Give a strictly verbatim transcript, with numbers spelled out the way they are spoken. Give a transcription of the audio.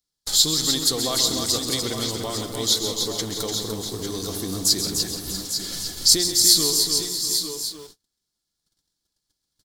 Službenica ovlaštena za privremeno obavljanje poslova pročelnika upravnog odjela za financiranje. Sjednici su